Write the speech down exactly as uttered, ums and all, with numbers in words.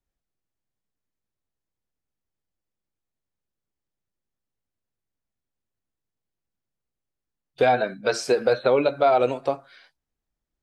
فعلا. بس بس اقول لك بقى على نقطه.